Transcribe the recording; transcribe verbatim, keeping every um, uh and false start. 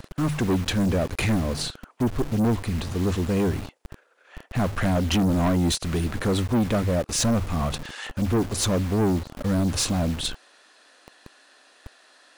After we'd turned out the cows, we put the milk into the little dairy. How proud Jim and I used to be because we dug out the cellar part and built the sod wall around the slabs.